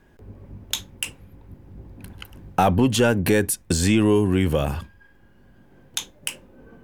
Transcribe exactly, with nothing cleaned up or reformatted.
Abuja get zero river.